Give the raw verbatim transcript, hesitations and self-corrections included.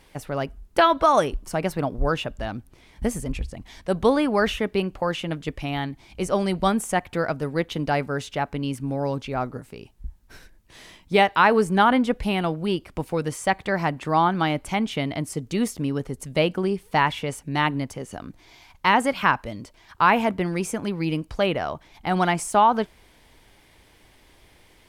I guess we're like, don't bully. So I guess we don't worship them. This is interesting. The bully worshipping portion of Japan is only one sector of the rich and diverse Japanese moral geography. Yet I was not in Japan a week before the sector had drawn my attention and seduced me with its vaguely fascist magnetism. As it happened, I had been recently reading Plato, and when I saw the